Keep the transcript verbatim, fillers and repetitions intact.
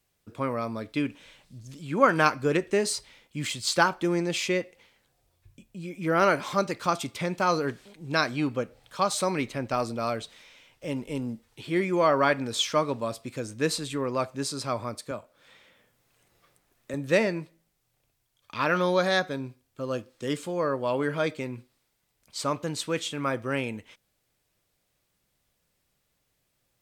the point where I'm like, dude, you are not good at this. You should stop doing this shit. You're on a hunt that costs you ten thousand dollars, or not you, but cost somebody ten thousand dollars. And, and here you are riding the struggle bus because this is your luck. This is how hunts go. And then, I don't know what happened, but like day four, while we were hiking, something switched in my brain.